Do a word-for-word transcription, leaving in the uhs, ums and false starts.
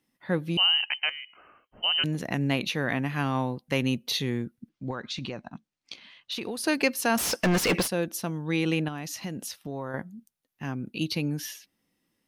her views and nature and how they need to work together. She also gives us in this episode some really nice hints for um, eating's